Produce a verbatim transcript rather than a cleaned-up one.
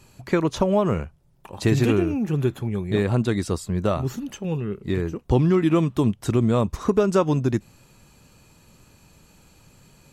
국회로 청원을 아, 제시를 김대중 전 대통령이요? 예, 한 적이 있었습니다. 무슨 청원을 예, 했죠? 법률 이름 좀 들으면 흡연자분들이